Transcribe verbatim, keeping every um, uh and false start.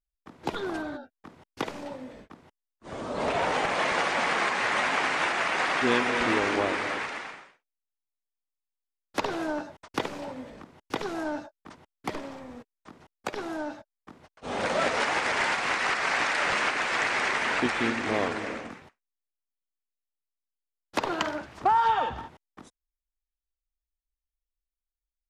Game clear one. Picking one.